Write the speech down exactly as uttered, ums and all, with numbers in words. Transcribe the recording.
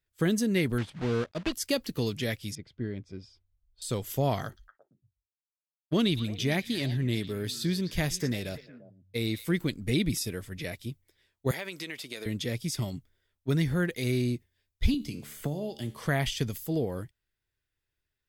Friends and neighbors were a bit skeptical of Jackie's experiences so far. One evening, Jackie and her neighbor, Susan Castaneda, a frequent babysitter for Jackie, were having dinner together in Jackie's home when they heard a painting fall and crash to the floor.